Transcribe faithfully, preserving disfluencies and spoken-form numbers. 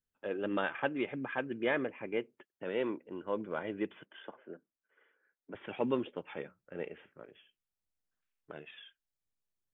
لما حد بيحب حد بيعمل حاجات، تمام، ان هو بيبقى عايز يبسط الشخص ده. بس الحب مش تضحية، انا اسف، معلش. معلش.